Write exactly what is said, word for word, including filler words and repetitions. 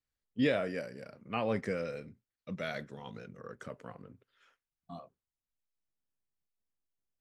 Yeah, yeah, yeah. Not like a a bagged ramen or a cup ramen. Uh,